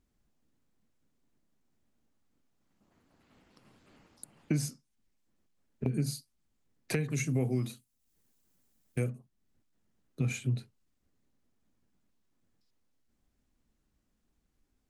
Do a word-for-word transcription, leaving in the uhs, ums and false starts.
Ist, ist technisch überholt. Ja, das stimmt.